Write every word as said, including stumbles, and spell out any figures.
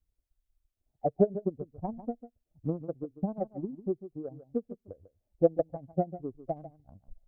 Attendance to context means that we cannot leave history and anticipate from the contemporary standpoint.